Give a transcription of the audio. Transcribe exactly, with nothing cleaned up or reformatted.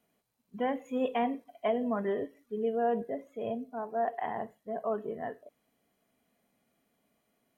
The C and L models delivered the same power as the original.